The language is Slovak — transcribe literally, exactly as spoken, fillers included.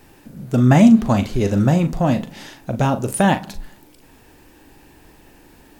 The main point here, the main point about the fact